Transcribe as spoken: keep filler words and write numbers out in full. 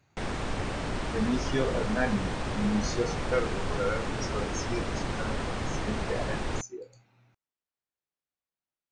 Benicio Hernani renunció a su cargo por haber desobedecido el dictamen del presidente Alan García.